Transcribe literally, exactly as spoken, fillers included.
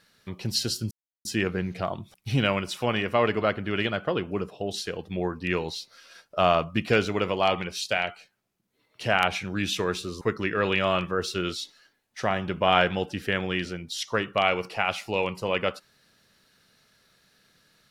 consistency of income, you know. And it's funny, if I were to go back and do it again, I probably would have wholesaled more deals uh, because it would have allowed me to stack cash and resources quickly early on versus trying to buy multifamilies and scrape by with cash flow until I got to